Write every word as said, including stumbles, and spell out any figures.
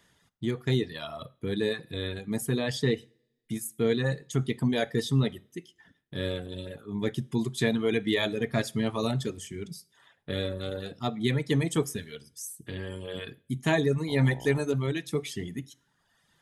Yok hayır ya. Böyle e, mesela şey biz böyle çok yakın bir arkadaşımla gittik. E, vakit buldukça hani böyle bir yerlere kaçmaya falan çalışıyoruz. E, Abi yemek yemeyi çok seviyoruz biz. E, İtalya'nın yemeklerine de böyle çok şeydik.